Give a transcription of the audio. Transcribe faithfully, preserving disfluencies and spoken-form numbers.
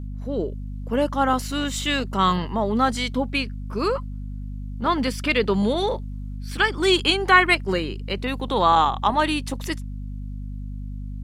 ほう、これから数週間、まあ、同じトピックなんですけれども、slightly indirectly えということはあまり直接